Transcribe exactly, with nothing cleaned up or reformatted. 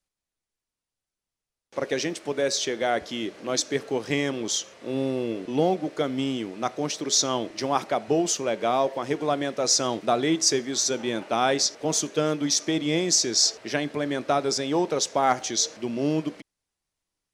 Para que a gente pudesse chegar aqui, nós percorremos um longo caminho na construção de um arcabouço legal, com a regulamentação da Lei de Serviços Ambientais, consultando experiências já implementadas em outras partes do mundo.